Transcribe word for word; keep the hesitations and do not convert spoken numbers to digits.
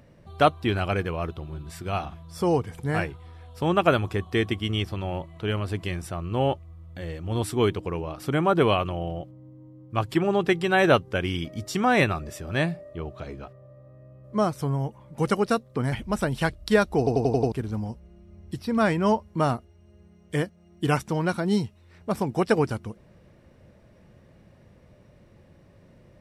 だっていう流れではあると思うんですが、そうですね、はい、その中でも決定的にその鳥山石燕さんの、えー、ものすごいところは、それまではあの巻物的な絵だったり一枚絵なんですよね、妖怪が。まあそのごちゃごちゃっとね、まさに百鬼夜行けれども、一枚のまあ絵イラストの中に、まあ、そのごちゃごちゃと